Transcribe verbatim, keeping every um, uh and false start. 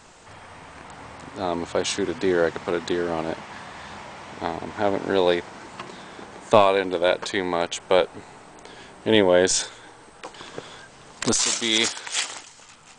Um, if I shoot a deer, I could put a deer on it. Um, haven't really thought into that too much, but anyways, this will be